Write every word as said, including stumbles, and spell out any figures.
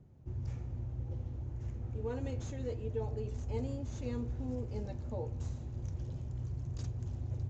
You want to make sure that you don't leave any shampoo in the coat.